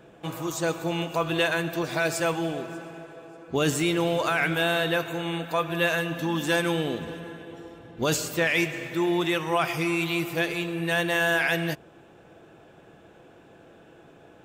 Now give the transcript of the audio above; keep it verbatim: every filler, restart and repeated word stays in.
أنفسكم قبل أن تحاسبوا وزنوا أعمالكم قبل أن توزنوا واستعدوا للرحيل فإننا عنه